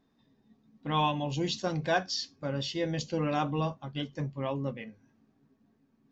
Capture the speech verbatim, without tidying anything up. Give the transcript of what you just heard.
Però amb els ulls tancats pareixia més tolerable aquell temporal de vent.